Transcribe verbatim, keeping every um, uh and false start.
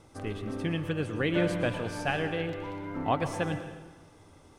Stations. Tune in for this radio special Saturday, August seventh.